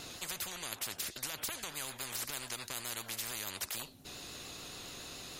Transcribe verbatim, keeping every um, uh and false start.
wytłumaczyć, dlaczego miałbym względem pana robić wyjątki?